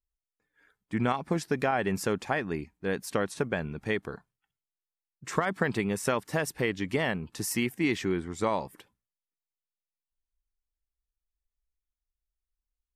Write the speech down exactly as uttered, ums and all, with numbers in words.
Do not push the guide in so tightly that it starts to bend the paper. Try printing a self-test page again to see if the issue is resolved.